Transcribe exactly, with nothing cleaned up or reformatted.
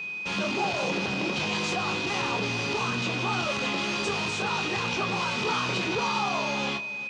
The more you can't stop now, rock and roll. Don't stop now, come on, rock and roll.